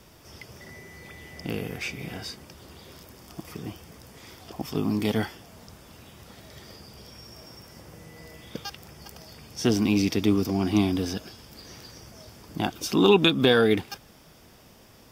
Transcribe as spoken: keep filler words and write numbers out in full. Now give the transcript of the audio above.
There she is. Hopefully, hopefully we can get her. This isn't easy to do with one hand, is it? Yeah, it's a little bit buried.